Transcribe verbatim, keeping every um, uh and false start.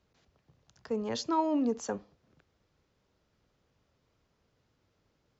конечно умница